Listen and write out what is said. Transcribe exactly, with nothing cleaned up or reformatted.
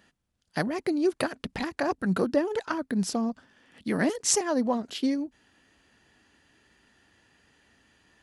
I reckon you've got to pack up and go down to Arkansas. Your Aunt Sally wants you.